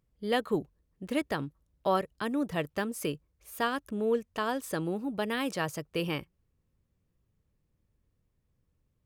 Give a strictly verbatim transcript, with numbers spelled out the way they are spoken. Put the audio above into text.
लघु, धृतम् और अनुधर्तम् से सात मूल ताल समूह बनाए जा सकते हैं।